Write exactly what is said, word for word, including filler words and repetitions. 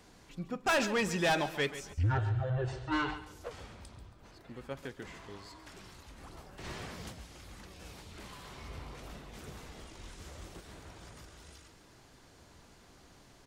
Je ne peux pas jouer Zilean en fait. Est-ce qu'on peut faire quelque chose?